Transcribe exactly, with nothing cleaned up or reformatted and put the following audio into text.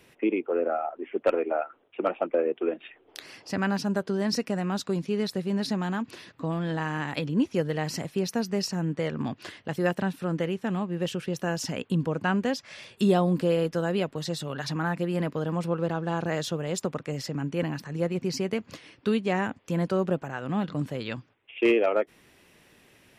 y poder a disfrutar de la Semana Santa de Tudense. Semana Santa Tudense que además coincide este fin de semana con la, el inicio de las fiestas de San Telmo. La ciudad transfronteriza, ¿no?, vive sus fiestas eh, importantes y aunque todavía, pues eso, la semana que viene podremos volver a hablar eh, sobre esto porque se mantienen hasta el día diecisiete, tú ya tiene todo preparado, ¿no?, el concello. Sí, la verdad